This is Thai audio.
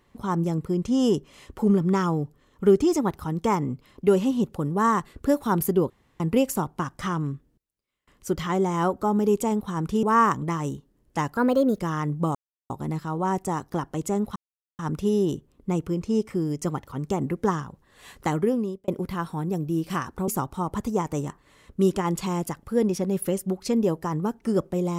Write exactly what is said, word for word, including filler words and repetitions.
ความยังพื้นที่ภูมิลำเนาหรือที่จังหวัดขอนแก่นโดยให้เหตุผลว่าเพื่อความสะดวกการเรียกสอบปากคำสุดท้ายแล้วก็ไม่ได้แจ้งความที่ว่าใดแต่ก็ไม่ได้มีการบอกนะคะว่าจะกลับไปแจ้งความที่ในพื้นที่คือจังหวัดขอนแก่นหรือเปล่าแต่เรื่องนี้เป็นอุทาหรณ์อย่างดีค่ะเพราะสภ.พัทยาแต่มีการแชร์จากเพื่อนดิฉันใน Facebook เช่นเดียวกันว่าเกือบไปแล้ว